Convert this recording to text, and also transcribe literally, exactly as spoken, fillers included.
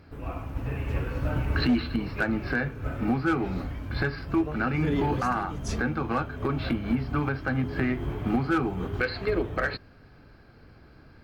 Příští stanice Muzeum. Přestup na linku A. Tento vlak končí jízdu ve stanici Muzeum. Ve směru Praž...